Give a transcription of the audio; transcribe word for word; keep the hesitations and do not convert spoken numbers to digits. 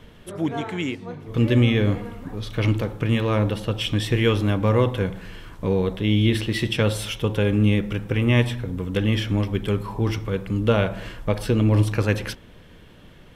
Спутник Ви. Пандемия, скажем так, приняла достаточно серьезные обороты. Вот, и если сейчас что-то не предпринять, как бы в дальнейшем может быть только хуже. Поэтому да, вакцина, можно сказать, эксперимент.